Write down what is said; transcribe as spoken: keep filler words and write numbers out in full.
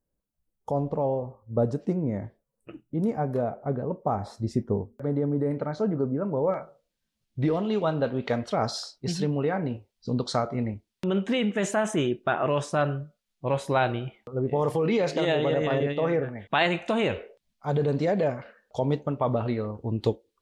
kontrol budgetingnya ini agak agak lepas di situ. Media-media internasional juga bilang bahwa the only one that we can trust is Sri Mulyani untuk saat ini. Menteri Investasi Pak Rosan Roslani lebih powerful dia sekarang yeah, daripada yeah, Pak Erick yeah, Thohir yeah. nih. Pak Erick Thohir ada dan tiada komitmen Pak Bahlil untuk